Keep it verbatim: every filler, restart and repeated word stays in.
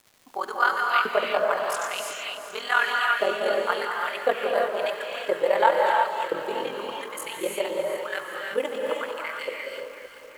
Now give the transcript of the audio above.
பொதுவாக பயன்படுத்தப்படும் முறை வில்லாளியின் கையில் அல்லது மணிக்கட்டுடன் இணைக்கப்பட்ட விரலால் வில்லின் உந்து விசை இயந்திரங்கள் மூலம் விடுவிக்கப்படுகிறது.